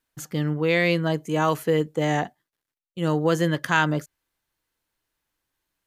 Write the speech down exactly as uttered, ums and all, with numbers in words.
and wearing like the outfit that, you know, was in the comics.